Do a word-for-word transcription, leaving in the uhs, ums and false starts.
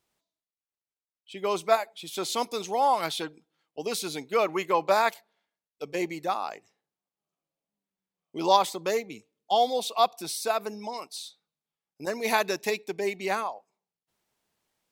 She goes back. She says, something's wrong. I said, well, this isn't good. We go back. The baby died. We lost the baby almost up to seven months. And then we had to take the baby out.